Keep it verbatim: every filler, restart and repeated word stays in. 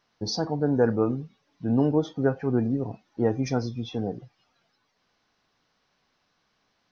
Une cinquantaine d'albums, de nombreuses couvertures de livres et affiches institutionnelles.